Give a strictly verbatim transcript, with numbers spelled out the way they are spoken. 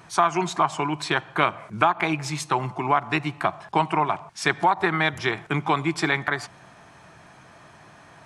S-a ajuns la soluția că dacă există un culoar dedicat, controlat, se poate merge în condițiile în care